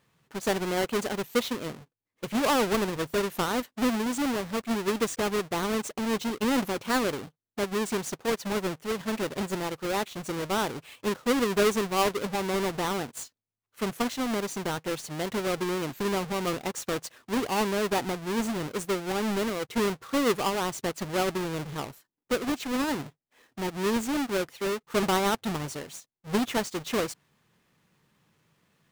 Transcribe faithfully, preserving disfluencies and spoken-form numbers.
percent of Americans are deficient in. If you are a woman over thirty-five, magnesium will help you rediscover balance, energy, and vitality. Magnesium supports more than three hundred enzymatic reactions in your body, including those involved in hormonal balance. From functional medicine doctors to mental well-being and female hormone experts, we all know that magnesium is the one mineral to improve all aspects of well-being and health. But which one? Magnesium Breakthrough from Bioptimizers, the trusted choice